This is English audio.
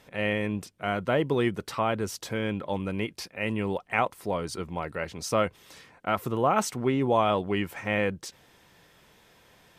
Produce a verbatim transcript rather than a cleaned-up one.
and uh, they believe the tide has turned on the net annual outflows of migration. So uh, for the last wee while, we've had